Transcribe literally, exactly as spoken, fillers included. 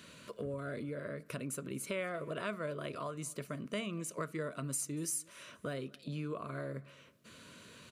or you're cutting somebody's hair or whatever, like all these different things. Or if you're a masseuse, like you are